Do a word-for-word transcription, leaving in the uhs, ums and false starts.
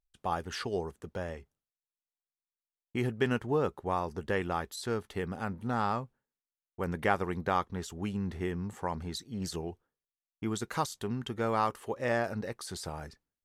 by the shore of the bay. He had been at work while the daylight served him, and now, when the gathering darkness weaned him from his easel, he was accustomed to go out for air and exercise,